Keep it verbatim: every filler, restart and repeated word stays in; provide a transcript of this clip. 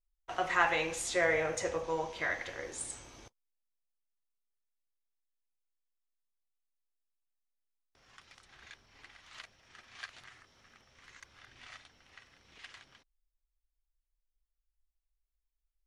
of having stereotypical characters.